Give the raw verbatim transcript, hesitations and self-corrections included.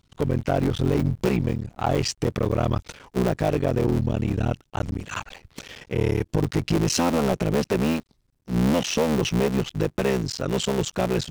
comentarios le imprimen a este programa una carga de humanidad admirable. Eh, porque quienes hablan a través de mí no son los medios de prensa, no son los cables